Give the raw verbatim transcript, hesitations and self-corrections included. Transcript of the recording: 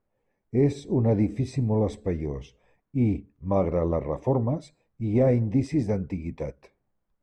És un edifici molt espaiós i, malgrat les reformes, hi ha indicis d'antiguitat.